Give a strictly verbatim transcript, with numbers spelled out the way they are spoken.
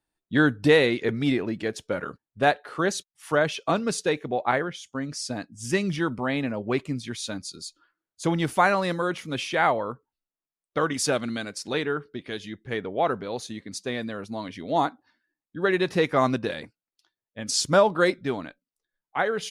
your day immediately gets better. That crisp, fresh, unmistakable Irish Spring scent zings your brain and awakens your senses. So when you finally emerge from the shower, thirty-seven minutes later, because you pay the water bill so you can stay in there as long as you want, you're ready to take on the day and smell great doing it. Irish